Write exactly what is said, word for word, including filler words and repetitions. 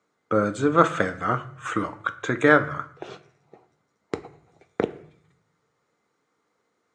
Birds of a feather flock together.